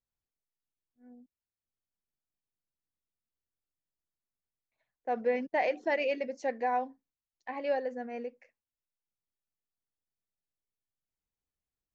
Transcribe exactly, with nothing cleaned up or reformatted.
مم. طب انت ايه الفريق اللي بتشجعه؟ اهلي ولا زمالك؟